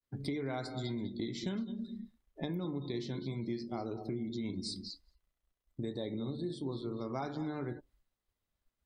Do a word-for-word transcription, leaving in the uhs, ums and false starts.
a K R A S gene mutation, and no mutation in these other three genes. The diagnosis was of a vaginal